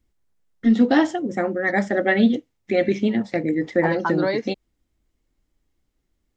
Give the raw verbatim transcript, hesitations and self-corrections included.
en su casa, porque se ha comprado una casa en La Planilla, tiene piscina, o sea que yo este verano tengo Alejandro es, piscina.